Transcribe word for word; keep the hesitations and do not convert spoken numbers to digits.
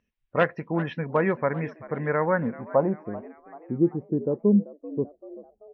Практика уличных боев армейских формирований и полиции свидетельствует о том, что